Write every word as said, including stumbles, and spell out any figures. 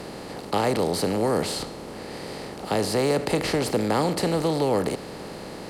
idols and worse. Isaiah pictures the mountain of the Lord